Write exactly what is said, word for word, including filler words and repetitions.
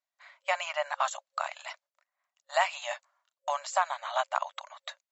ja niiden asukkaille. Lähiö on sanana latautunut.